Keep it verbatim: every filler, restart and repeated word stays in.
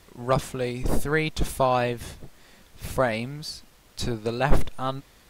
roughly three to five frames to the left and